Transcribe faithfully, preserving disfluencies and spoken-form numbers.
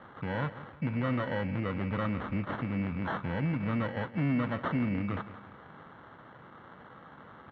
Mówiono o budowie dronów niskich i niskich, mówiono o innowacyjnych